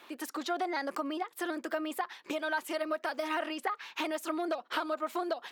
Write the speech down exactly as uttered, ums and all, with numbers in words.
Si te escucho ordenando comida, solo en tu camisa, viendo la sierra muerta de la risa. En nuestro mundo, amor profundo.